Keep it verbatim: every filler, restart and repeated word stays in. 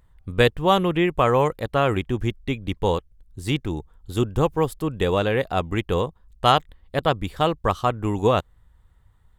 বেটৱা নদীৰ পাৰৰ এটা ঋতুভিত্তিক দ্বীপত, যিটো যুদ্ধ-প্ৰস্তুত দেৱালেৰে আবৃত, তাত এটা বিশাল প্ৰাসাদ-দুৰ্গ আছে।